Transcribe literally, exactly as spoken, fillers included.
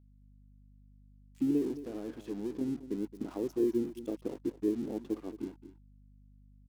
Viele österreichische Medien benutzen Hausregeln statt der offiziellen Orthographie.